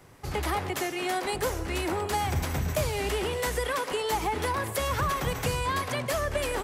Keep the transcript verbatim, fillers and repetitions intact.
घाट दरिया में घूमी हूँ मैं, तेरी नजरों की लहरों से हार के आज डूबी हूँ।